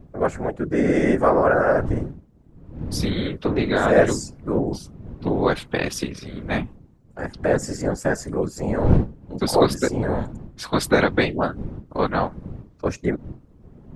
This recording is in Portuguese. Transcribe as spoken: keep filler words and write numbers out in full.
Eu gosto muito de Valorant, Sim, tô ligado. Jogo C S G O, do FPSzinho, né? FPSzinho, CSGOzinho, um Tu se considera, CODzinho. se considera bem, mano? Ou não? Gosto de